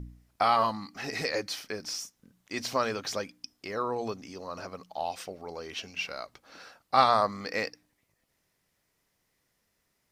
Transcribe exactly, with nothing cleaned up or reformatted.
Um, it's it's it's funny though, because like Errol and Elon have an awful relationship. Um, it,